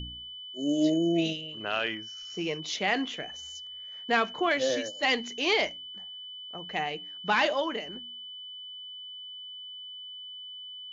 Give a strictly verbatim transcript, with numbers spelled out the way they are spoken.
Ooh, to be nice. the Enchantress. Now, of course, yeah. she's sent in, okay, by Odin